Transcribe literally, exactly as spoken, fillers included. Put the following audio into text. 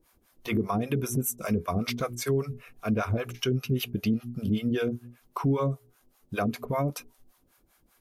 Die Gemeinde besitzt eine Bahnstation an der halbstündlich bedienten Linie Chur–Landquart